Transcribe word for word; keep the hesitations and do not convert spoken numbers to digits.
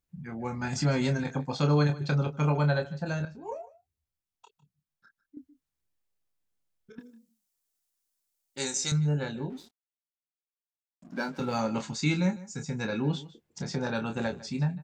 Yo, weón, más encima viviendo en el campo solo, weón, escuchando a los perros, weón, a la chucha, la de enciende la luz, levanto los, los fusibles, se enciende la luz, se enciende la luz de la cocina,